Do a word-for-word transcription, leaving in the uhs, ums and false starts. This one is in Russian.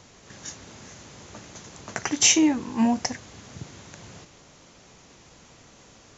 включи мутор